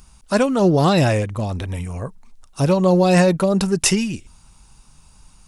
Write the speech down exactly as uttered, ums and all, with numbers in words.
I don't know why I had gone to New York. I don't know why I had gone to the T.